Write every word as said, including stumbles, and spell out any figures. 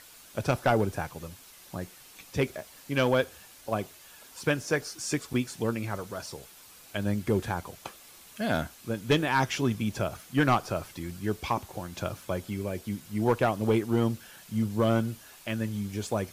A tough guy would have tackled him. Like, take, you know what? Like, spend six six weeks learning how to wrestle, and then go tackle. Yeah. Then, then actually be tough. You're not tough, dude. You're popcorn tough. Like you, like you, you work out in the weight room, you run, and then you just like